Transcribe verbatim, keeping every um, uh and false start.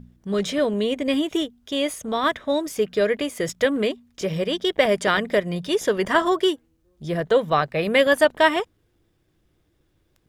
मुझे उम्मीद नहीं थी कि इस स्मार्ट होम सिक्योरिटी सिस्टम में चेहरे की पहचान करने की सुविधा होगी। यह तो वाकई में गज़ब का है।